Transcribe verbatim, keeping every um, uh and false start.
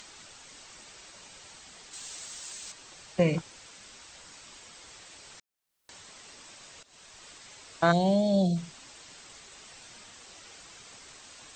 네. 아,